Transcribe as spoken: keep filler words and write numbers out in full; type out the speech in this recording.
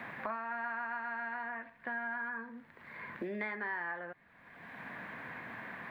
Pártán nem áll